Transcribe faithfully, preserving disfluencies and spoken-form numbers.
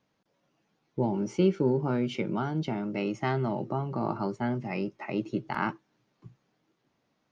黃師傅去荃灣象鼻山路幫個後生仔睇跌打